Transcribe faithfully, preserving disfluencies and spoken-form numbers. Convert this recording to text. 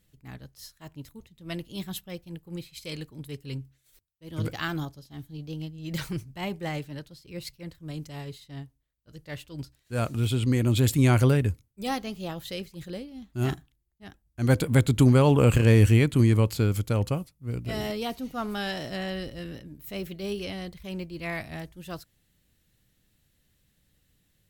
Nou, dat gaat niet goed. En toen ben ik in gaan spreken in de commissie Stedelijke Ontwikkeling. Ik weet nog wat ik aan had. Dat zijn van die dingen die je dan bijblijven. En dat was de eerste keer in het gemeentehuis uh, dat ik daar stond. Ja, dus dat is meer dan zestien jaar geleden. Ja, ik denk een jaar of zeventien geleden. Ja. Ja. Ja. En werd, werd er toen wel uh, gereageerd toen je wat uh, verteld had? De... Uh, ja, toen kwam uh, uh, V V D, uh, degene die daar uh, toen zat...